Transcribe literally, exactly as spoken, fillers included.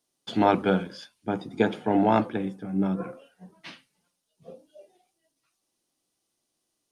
Small bugs, but it gets from one place to another.